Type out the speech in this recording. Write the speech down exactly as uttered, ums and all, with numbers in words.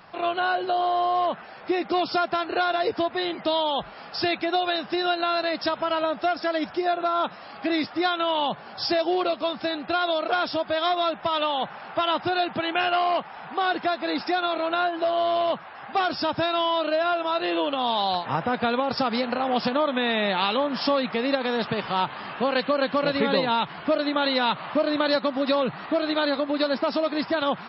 Ronaldo, qué cosa tan rara hizo Pinto, se quedó vencido en la derecha para lanzarse a la izquierda. Cristiano, seguro, concentrado, raso, pegado al palo para hacer el primero. Marca Cristiano Ronaldo. Barça cero, Real Madrid uno. Ataca el Barça, bien Ramos, enorme. Alonso y Khedira que despeja. Corre, corre, corre Ojito. Di María, corre Di María, corre Di María con Puyol, corre Di María con Puyol, está solo Cristiano.